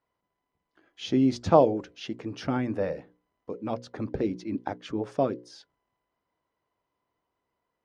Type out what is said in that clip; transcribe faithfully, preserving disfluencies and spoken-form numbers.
She is told she can train there, but not compete in actual fights.